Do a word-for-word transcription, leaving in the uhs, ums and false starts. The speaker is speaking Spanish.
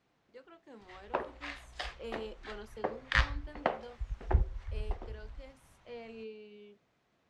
Yo creo que muero porque es, eh, bueno, según tengo entendido, eh, creo que es el